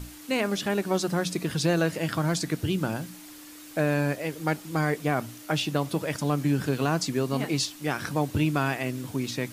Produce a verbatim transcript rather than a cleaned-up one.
Nee, en waarschijnlijk was het hartstikke gezellig en gewoon hartstikke prima. Uh, en, maar, maar ja, als je dan toch echt een langdurige relatie wil, dan ja. is ja, gewoon prima en goede seks.